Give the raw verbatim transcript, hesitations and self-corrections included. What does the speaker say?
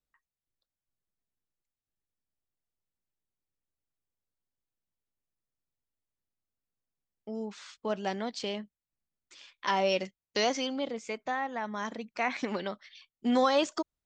Uf, por la noche. A ver, te voy a decir mi receta, la más rica. Bueno, no es como